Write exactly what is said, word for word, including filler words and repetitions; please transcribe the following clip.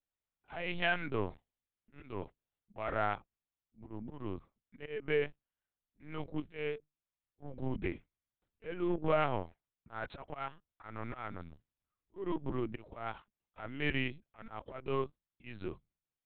ahịhịa ndụ ndụ gbara gburugburu n'ebe nnukwute ugwu dị. Elu ugwu ahụ na-achakwa anụnụ anụnụ. Urughuru dịkwa ka mmiri ọ na-akwado izo.